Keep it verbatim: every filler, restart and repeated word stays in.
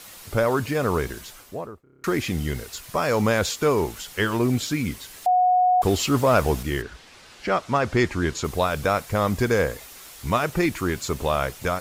power generators, water filtration units, biomass stoves, heirloom seeds, survival gear. Shop my patriot supply dot com today. my patriot supply dot com